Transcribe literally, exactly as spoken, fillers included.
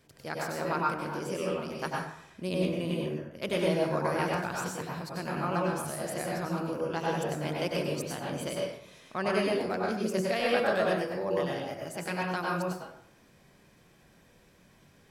jaksoja markkinointiin silloin niitä, niin, niin edelleen me voidaan jatkaa sitä, koska ne on olemassa ja se, se on niin läheistä meidän tekemistä, niin se on edelleen vaikka ihmiset, jotka eivät ole niitä kuunnelleet, että se kannattaa muistaa.